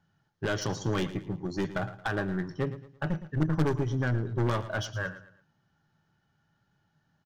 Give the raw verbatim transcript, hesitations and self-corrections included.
La chanson a été composée par Alan Menken avec les paroles originales d'Howard Ashman.